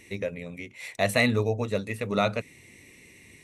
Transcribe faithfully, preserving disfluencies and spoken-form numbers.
करनी होंगी। ऐसा इन लोगों को जल्दी से बुला कर